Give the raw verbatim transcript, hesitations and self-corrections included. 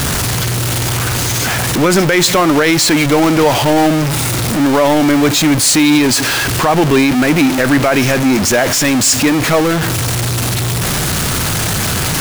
It wasn't based on race, so you go into a home in Rome, and what you would see is probably, maybe everybody had the exact same skin color.